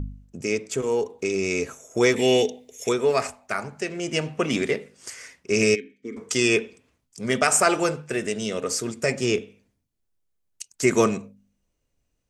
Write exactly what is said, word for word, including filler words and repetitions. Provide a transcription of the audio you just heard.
De hecho, eh, juego, juego bastante en mi tiempo libre, eh, porque me pasa algo entretenido. Resulta que, que con